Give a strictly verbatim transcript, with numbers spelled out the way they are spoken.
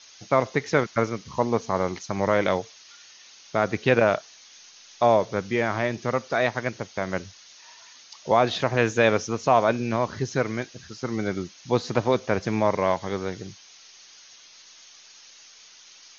تعرف تكسب انت لازم تخلص على الساموراي الاول. بعد كده اه ببي- هينتربت اي حاجه انت بتعملها. وقعد يشرح لي ازاي، بس ده صعب. قال لي ان هو خسر من خسر من البوس ده فوق ال ثلاثين مره او حاجه زي كده.